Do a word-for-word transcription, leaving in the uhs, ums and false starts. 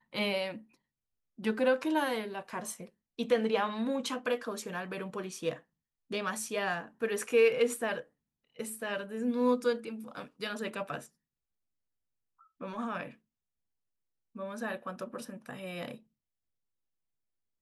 Eh, yo creo que la de la cárcel. Y tendría mucha precaución al ver un policía. Demasiada. Pero es que estar, estar desnudo todo el tiempo, ah, yo no soy capaz. Vamos a ver. Vamos a ver cuánto porcentaje hay.